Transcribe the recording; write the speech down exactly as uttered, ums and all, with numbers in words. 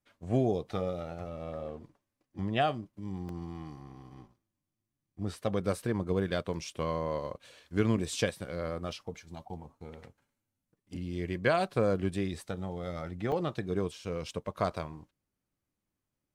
Вот. э, У меня... м, Мы с тобой до стрима говорили о том, что вернулись часть э, наших общих знакомых э, и ребят, э, людей из Стального Легиона. Ты говорил, что, что пока там